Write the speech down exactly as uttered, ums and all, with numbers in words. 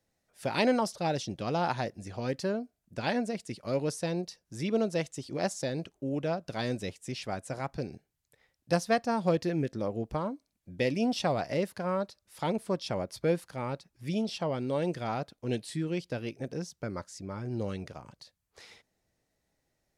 Für einen australischen Dollar erhalten Sie heute dreiundsechzig Eurocent, siebenundsechzig US-Cent oder dreiundsechzig Schweizer Rappen. Das Wetter heute in Mitteleuropa: Berlin Schauer elf Grad, Frankfurt Schauer zwölf Grad, Wien Schauer neun Grad und in Zürich, da regnet es bei maximal neun Grad.